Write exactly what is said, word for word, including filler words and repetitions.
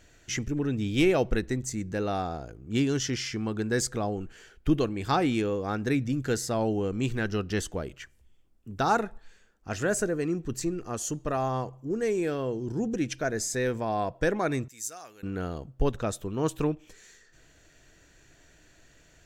Și în primul rând ei au pretenții de la ei înșiși și mă gândesc la un Tudor Mihai, Andrei Dincă sau Mihnea Georgescu aici. Dar aș vrea să revenim puțin asupra unei rubrici care se va permanentiza în podcastul nostru,